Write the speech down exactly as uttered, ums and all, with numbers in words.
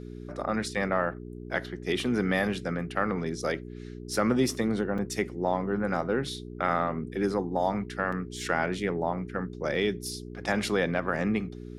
to understand our expectations and manage them internally is like some of these things are going to take longer than others. Um, it is a long-term strategy, a long-term play. It's potentially a never-ending